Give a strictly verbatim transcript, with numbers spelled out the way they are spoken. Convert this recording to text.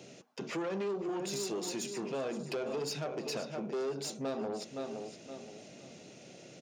The perennial water sources provide diverse habitat for birds, mammals,